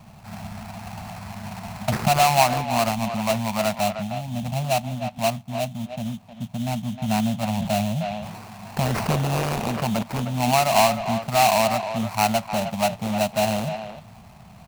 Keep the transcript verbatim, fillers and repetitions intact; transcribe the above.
अस्सलाम वालेकुम वरहमतुल्लाहि वबरकातुहू। मेरे भाई, आपने जो सवाल किया दूध कितना दूध पिलाने पर होता है, तो इसके लिए एक तो बच्चे की उम्र और दूसरा औरत की हालत का एतबार किया जाता है।